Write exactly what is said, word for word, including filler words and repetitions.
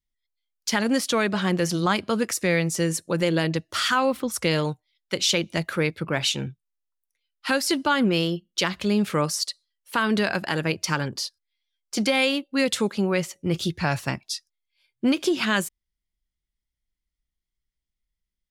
telling the story behind those light bulb experiences where they learned a powerful skill that shaped their career progression. Hosted by me, Jacqueline Frost, founder of Elevate Talent. Today, we are talking with Nikki Perfect. Nikki has